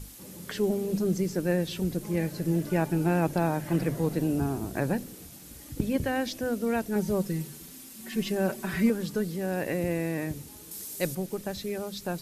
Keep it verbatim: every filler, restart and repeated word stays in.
Kështu mund të nxjisë edhe shumë të tjerë që mund të japin dhe ata kontributin e vet. Jeta është dhuratë nga Zoti. Kështu që ajo çdo gjë e e bukur ta shijosh, ta